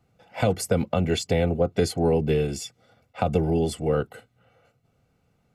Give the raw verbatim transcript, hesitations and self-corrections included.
helps them understand what this world is, how the rules work,